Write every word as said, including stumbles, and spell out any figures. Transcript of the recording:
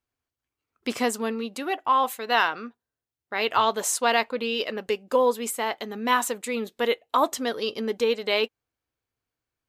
Because when we do it all for them, right, all the sweat equity and the big goals we set and the massive dreams, but it ultimately in the day-to-day